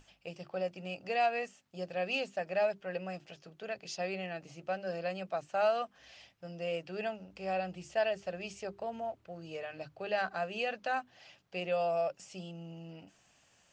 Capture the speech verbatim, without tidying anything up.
Esta escuela tiene graves y atraviesa graves problemas de infraestructura que ya vienen anticipando desde el año pasado, donde tuvieron que garantizar el servicio como pudieron. La escuela abierta, pero sin